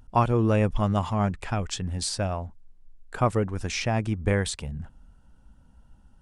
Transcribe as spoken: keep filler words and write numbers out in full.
Otto lay upon the hard couch in his cell, covered with a shaggy bearskin.